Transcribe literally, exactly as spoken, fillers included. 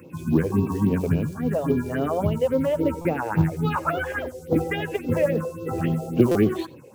Red and green M and M's? I don't know. I never met the guy. What? He does exist. Don't